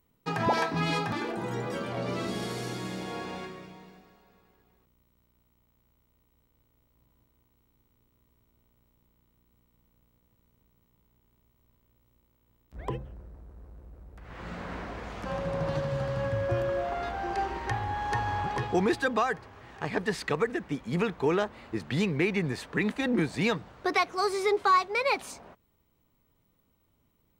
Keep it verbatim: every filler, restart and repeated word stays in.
Oh, Mister Bart, I have discovered that the evil cola is being made in the Springfield Museum. But that closes in five minutes.